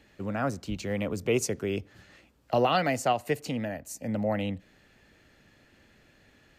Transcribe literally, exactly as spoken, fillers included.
when I was a teacher, and it was basically allowing myself fifteen minutes in the morning